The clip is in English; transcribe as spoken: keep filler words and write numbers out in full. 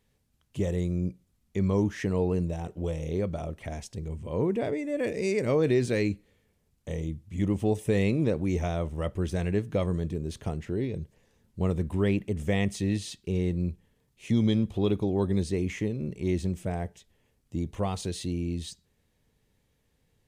getting emotional in that way about casting a vote. I mean, it, you know, it is a a beautiful thing that we have representative government in this country. And one of the great advances in human political organization is, in fact, the processes